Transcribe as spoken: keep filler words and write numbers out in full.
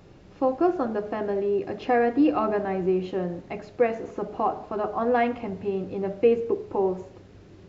Focus on the Family a charity organisation expressed support for the online campaign in a Facebook post